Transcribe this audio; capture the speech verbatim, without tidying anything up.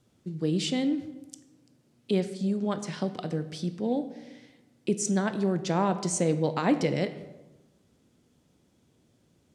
situation, if you want to help other people, it's not your job to say, well, I did it.